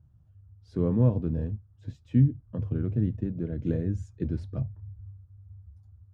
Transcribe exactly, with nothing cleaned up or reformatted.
Ce hameau ardennais se situe entre les localités de La Glaise et de Spa.